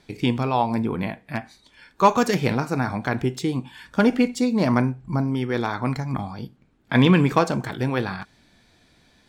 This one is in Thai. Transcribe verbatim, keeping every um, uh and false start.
ทีมพลองกันอยู่เนี่ยนะก็ก็จะเห็นลักษณะของการพิชชิ่งคราวนี้พิชชิ่งเนี่ยมันมันมีเวลาค่อนข้างน้อยอันนี้มันมีข้อจำกัดเรื่องเวลา